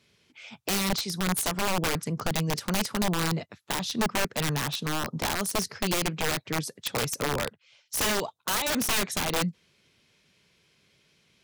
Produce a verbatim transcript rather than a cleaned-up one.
And she's won several awards, including the twenty twenty-one Fashion Group International Dallas's Creative Director's Choice Award. So I am so excited